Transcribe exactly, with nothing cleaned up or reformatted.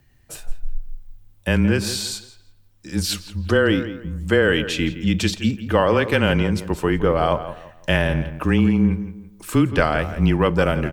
And this is very, very cheap. You just eat garlic and onions before you go out, and green food dye, and you rub that on your